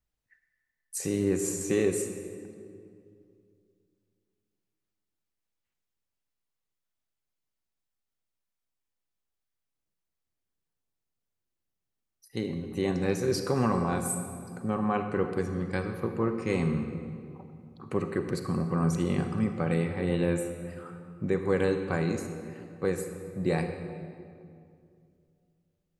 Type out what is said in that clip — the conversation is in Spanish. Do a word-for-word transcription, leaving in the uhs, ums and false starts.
Sí, es, sí es. Sí, entiendo. Eso es como lo más normal, pero pues en mi caso fue porque, porque pues como conocí a mi pareja y ella es de fuera del país, pues viajé.